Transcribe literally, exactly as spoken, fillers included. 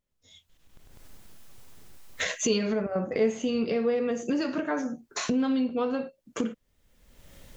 Sim, é verdade. É assim, eu é, mas, mas eu por acaso não me incomoda porque